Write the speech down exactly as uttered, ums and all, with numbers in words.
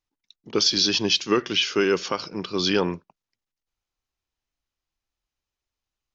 dass sie sich nicht wirklich für ihr Fach interessieren.